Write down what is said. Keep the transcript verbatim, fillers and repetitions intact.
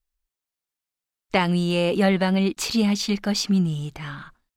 땅 위에 열방을 치리하실 것임이니이다.